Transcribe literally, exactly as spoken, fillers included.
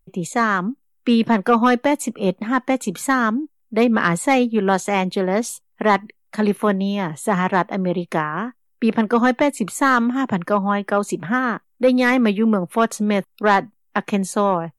ที่สามปีหนึ่งเก้าแปดสิบเอ็ด ห้าแปดสิบสามได้มาอาศัยอยู่ลอสแอนเจลิสรัฐแคลิฟอร์เนียสหรัฐอเมริกาปีหนึ่งเก้าแปดสิบสาม ห้าเก้าเก้าห้าได้ย้ายมาอยู่เมืองฟอร์ตสมิธรัฐอาร์เคนซอส